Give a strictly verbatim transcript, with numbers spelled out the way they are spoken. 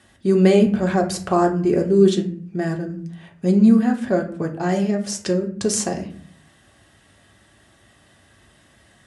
You may perhaps pardon the allusion, madam, when you have heard what I have still to say.